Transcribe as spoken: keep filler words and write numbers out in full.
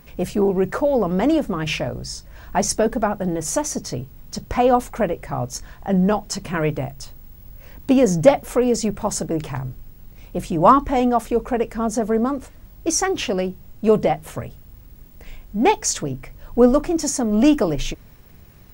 If you will recall, on many of my shows, I spoke about the necessity to pay off credit cards and not to carry debt. Be as debt-free as you possibly can. If you are paying off your credit cards every month, essentially, you're debt-free. Next week, we'll look into some legal issues.